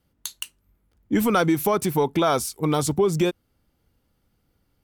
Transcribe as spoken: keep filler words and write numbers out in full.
If una be forty for class, una suppose get